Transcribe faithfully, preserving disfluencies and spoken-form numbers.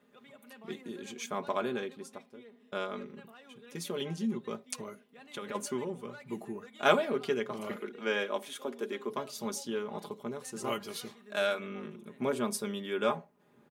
Mais je, je fais un parallèle avec les startups. Euh, t'es sur LinkedIn ou pas ? Ouais. Tu regardes souvent ou pas ? Beaucoup, ouais. Ah ouais, ok, d'accord, ouais. Très cool. Mais en plus, je crois que t'as des copains qui sont aussi euh, entrepreneurs, c'est ça ? Ouais, bien sûr. Euh, donc moi, je viens de ce milieu-là.